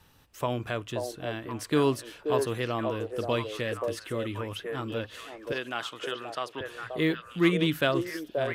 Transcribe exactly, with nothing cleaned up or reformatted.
phone pouches uh, in schools, also hit on the, the bike shed, the security hut and the, the National Children's Hospital. It really felt uh,